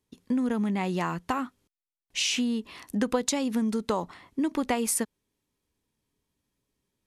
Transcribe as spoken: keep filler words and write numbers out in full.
nu rămânea ea a ta? Și, după ce ai vândut-o, nu puteai să